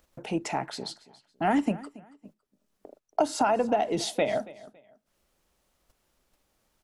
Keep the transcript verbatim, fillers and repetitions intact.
pay taxes. And I think a side of that is fair.